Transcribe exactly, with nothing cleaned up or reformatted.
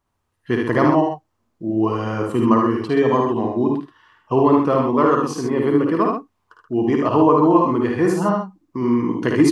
في التجمع وفي المريوطية برضو موجود. هو انت مجرد بس ان هي فيلا كده، وبيبقى هو جوه مجهزها م، تجهيز